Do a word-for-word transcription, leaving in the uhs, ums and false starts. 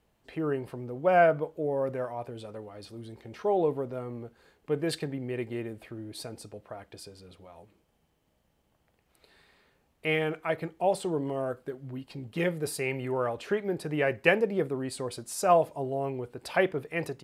peering from the web or their authors otherwise losing control over them, but this can be mitigated through sensible practices as well. And I can also remark that we can give the same U R L treatment to the identity of the resource itself along with the type of entity